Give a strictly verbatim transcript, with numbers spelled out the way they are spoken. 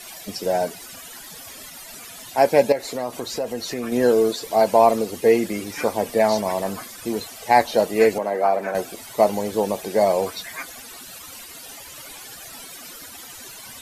into that. I've had Dexter now for seventeen years. I bought him as a baby. He still had down on him. He was hatched out the egg when I got him, and I got him when he was old enough to go.